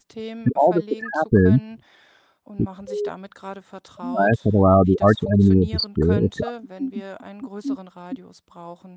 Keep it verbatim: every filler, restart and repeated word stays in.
System In all that this verlegen zu happened können und machen sich damit grade vertraut, allow wie the das arch enemy of the funktionieren spirit könnte, wenn wir einen größeren Radius brauchen.